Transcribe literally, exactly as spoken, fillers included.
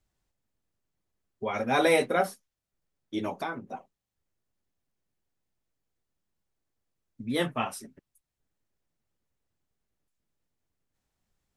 Guarda letras y no canta. Bien fácil.